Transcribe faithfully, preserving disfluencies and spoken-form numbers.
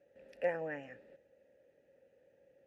แกเอาไงอะ